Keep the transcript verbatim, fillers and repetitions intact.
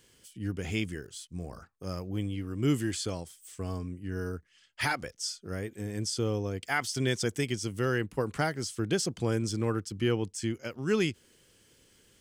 your behaviors more uh, when you remove yourself from your habits, right? And, and so like abstinence, I think it's a very important practice for disciplines in order to be able to really